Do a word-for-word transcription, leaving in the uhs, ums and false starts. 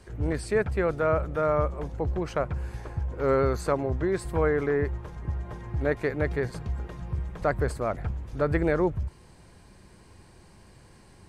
ni sjetio da, da pokuša e, samoubistvo ili neke, neke takve stvari. Da digne ruku.